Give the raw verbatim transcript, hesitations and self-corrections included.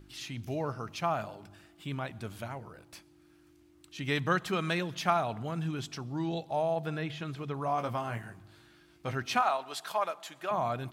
she bore her child, he might devour it. She gave birth to a male child, one who is to rule all the nations with a rod of iron. But her child was caught up to God and